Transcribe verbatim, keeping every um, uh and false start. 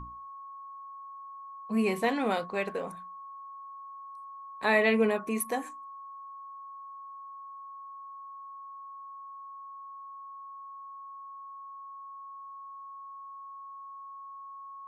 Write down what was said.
Uy, esa no me acuerdo. A ver, ¿alguna pista?